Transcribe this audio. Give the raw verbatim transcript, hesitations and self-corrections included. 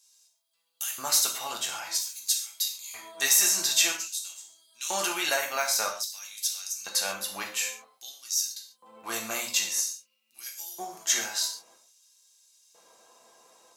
I must apologise for interrupting you. This isn't a children's novel, nor do we label ourselves by utilising the terms witch or wizard. We're mages. We're all just